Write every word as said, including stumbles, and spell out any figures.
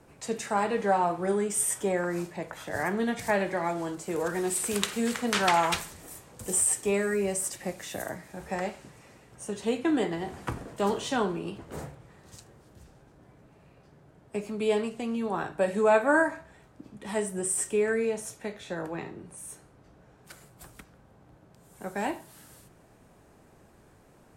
to try to draw a really scary picture. I'm going to try to draw one too. We're going to see who can draw the scariest picture, okay? So take a minute. Don't show me. It can be anything you want, but whoever has the scariest picture wins. Okay?